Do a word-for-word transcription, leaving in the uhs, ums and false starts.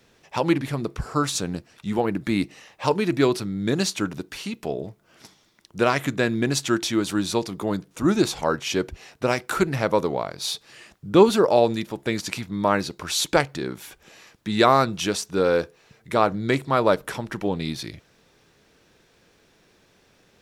Help me to become the person you want me to be. Help me to be able to minister to the people that I could then minister to as a result of going through this hardship that I couldn't have otherwise. Those are all needful things to keep in mind as a perspective beyond just the, God, make my life comfortable and easy.